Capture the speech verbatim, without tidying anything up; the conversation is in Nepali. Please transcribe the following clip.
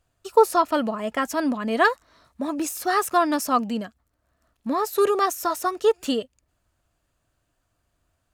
कतिको सफल भएका छन् भनेर म विश्वास गर्न सक्दिनँ। म सुरुमा सशङ्कित थिएँ।